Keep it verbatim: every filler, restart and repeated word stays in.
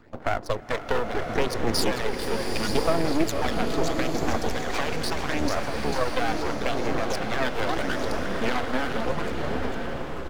Perhaps like Victor, basically so the only reason why you feel something is not just that you're fighting something, but people are back rebelling against America, the American woman.